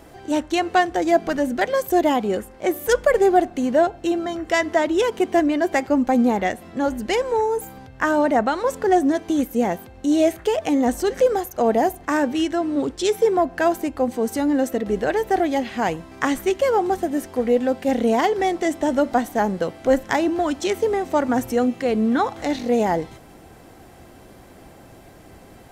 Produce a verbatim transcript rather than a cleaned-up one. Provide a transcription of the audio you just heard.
Y aquí en pantalla puedes ver los horarios. Es súper divertido y me encantaría que también nos acompañaras. ¡Nos vemos! Ahora vamos con las noticias. Y es que en las últimas horas ha habido muchísimo caos y confusión en los servidores de Royale High. Así que vamos a descubrir lo que realmente ha estado pasando, pues hay muchísima información que no es real.